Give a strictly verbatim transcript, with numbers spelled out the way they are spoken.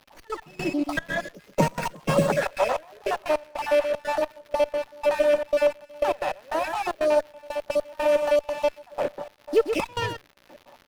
You can.